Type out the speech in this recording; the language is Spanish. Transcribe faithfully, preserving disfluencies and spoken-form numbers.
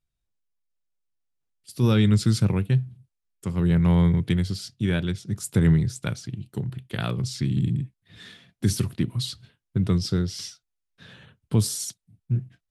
Pues todavía no se desarrolla. Todavía no, no tiene esos ideales extremistas y complicados y destructivos. Entonces, pues